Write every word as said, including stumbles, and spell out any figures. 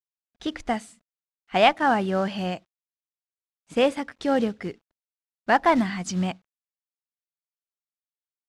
キクタス、早川洋平。制作協力、若菜はじめ。